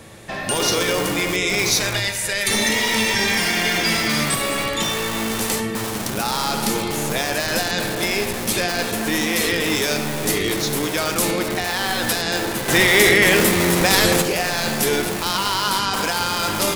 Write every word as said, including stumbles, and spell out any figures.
Mosolyogni még sem egyszerű. Látom, szerelem, mit tettél, jöttél, s ugyanúgy elmentél. Nem kell több ábrándozás,